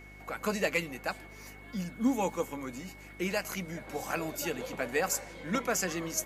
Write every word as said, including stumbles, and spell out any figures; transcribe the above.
pour qu'un candidat gagne une étape, il ouvre au coffre maudit et il attribue, pour ralentir l'équipe adverse, le passager mystère